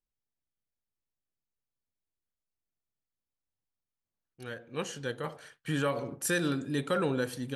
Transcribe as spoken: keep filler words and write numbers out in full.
Ouais, non, je suis d'accord. Puis genre, tu sais, l- l'école, on l'a filigrane